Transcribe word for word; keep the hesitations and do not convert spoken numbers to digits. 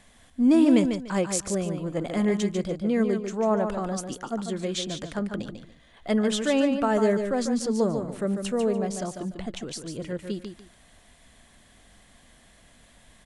"Name it!" I exclaimed with an energy that had nearly drawn upon us the observation of the company, and restrained by their presence alone from throwing myself impetuously at her feet.